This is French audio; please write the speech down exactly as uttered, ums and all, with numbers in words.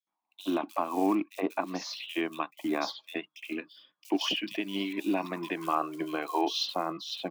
La parole est à Monsieur Matthias Fekl pour soutenir l'amendement numéro cent